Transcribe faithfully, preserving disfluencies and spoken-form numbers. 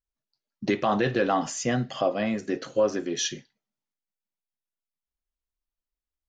Dépendait de l'ancienne province des Trois-Évêchés.